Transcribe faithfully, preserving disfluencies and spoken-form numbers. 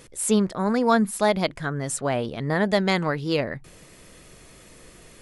It seemed only one sled had come this way, and none of the men were here.